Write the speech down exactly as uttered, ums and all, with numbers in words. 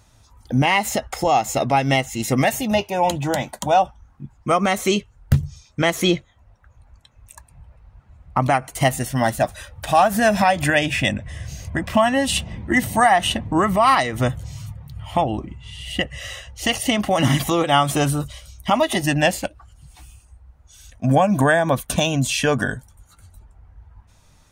Mass Plus by Messi. So Messi make your own drink. Well, well, Messi, Messi. I'm about to test this for myself. Positive hydration. Replenish, refresh, revive. Holy shit. sixteen point nine fluid ounces. How much is in this? One gram of cane sugar.